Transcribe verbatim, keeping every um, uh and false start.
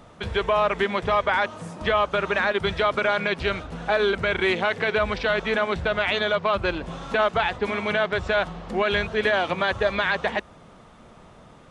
الجبار بمتابعة جابر بن علي بن جابر النجم المري. هكذا مشاهدينا مستمعينا الأفاضل تابعتم المنافسة والانطلاق مع تحدي